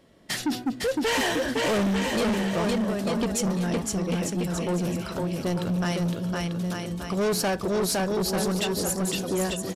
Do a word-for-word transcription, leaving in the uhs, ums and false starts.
Gibt es in die neue Zeuge Rose kommen und mein, und mein, mein großer, großer, großer Wunsch ist, dass wir